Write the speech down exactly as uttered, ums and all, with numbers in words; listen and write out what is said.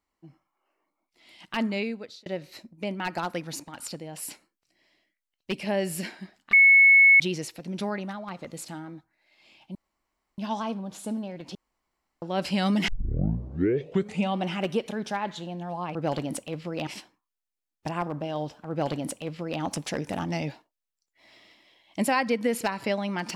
I knew what should have been my godly response to this, because I Jesus for the majority of my life at this time. And y'all, I even went to seminary to teach how to love him and with him and how to get through tragedy in their life. I rebelled against every ounce, but I rebelled. I rebelled against every ounce of truth that I knew. And so I did this by filling my time